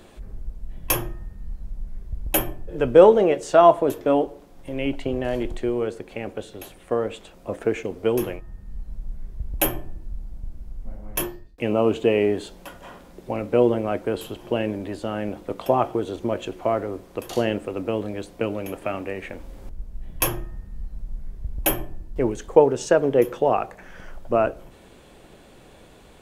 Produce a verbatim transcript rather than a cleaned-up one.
The building itself was built in eighteen ninety-two as the campus's first official building. In those days, when a building like this was planned and designed, the clock was as much a part of the plan for the building as building the foundation. It was, quote, a seven-day clock, but